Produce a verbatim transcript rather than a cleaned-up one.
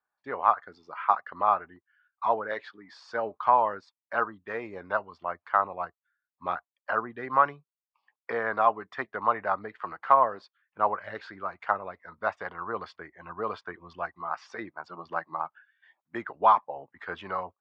still hot because it's a hot commodity. I would actually sell cars every day, and that was like kind of like my everyday money. And I would take the money that I make from the cars, and I would actually like kind of like invest that in real estate. And the real estate was like my savings. It was like my big whoppo because you know